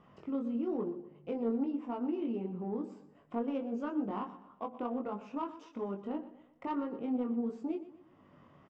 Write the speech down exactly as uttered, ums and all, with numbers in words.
Explosion in einem Miefamilienhaus verleden Sonntag auf der Rudolf-Schwarz-Straße kann man in dem Haus nicht